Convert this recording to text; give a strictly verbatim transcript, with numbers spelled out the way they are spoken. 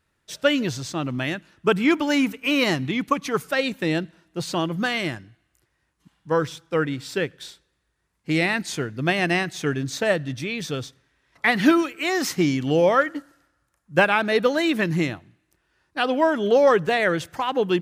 thing as the Son of Man, but do you believe in, do you put your faith in the Son of Man? Verse thirty-six, he answered, the man answered and said to Jesus, and who is he, Lord, that I may believe in him? Now the word Lord there is probably